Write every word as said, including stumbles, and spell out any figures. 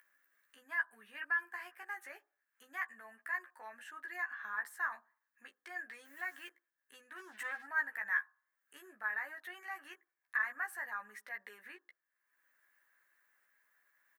ᱤᱧᱟᱹᱜ ᱩᱭᱦᱟᱹᱨ ᱵᱟᱝ ᱛᱟᱦᱮᱸ ᱠᱟᱱᱟ ᱡᱮ ᱤᱧᱟᱹᱜ ᱱᱚᱝᱠᱟᱱ ᱠᱚᱢ ᱥᱩᱫ ᱨᱮᱭᱟᱜ ᱦᱟᱨ ᱥᱟᱶ ᱢᱤᱫᱴᱟᱝ ᱨᱤᱱ ᱞᱟᱹᱜᱤᱫ ᱤᱧ ᱫᱩᱧ ᱡᱳᱜᱢᱟᱱ ᱠᱟᱱᱟ᱾ ᱤᱧ ᱵᱟᱲᱟᱭ ᱦᱚᱪᱚᱧ ᱞᱟᱹᱜᱤᱫ ᱟᱭᱢᱟ ᱥᱟᱨᱦᱟᱣ, ᱢᱤᱥᱴᱟᱨ ᱰᱮᱵᱷᱤᱰ᱾